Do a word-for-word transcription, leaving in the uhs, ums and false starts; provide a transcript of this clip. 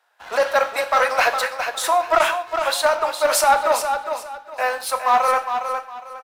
Letter B pa rin lahat. Sobra, masyadong persado. And sa paralan,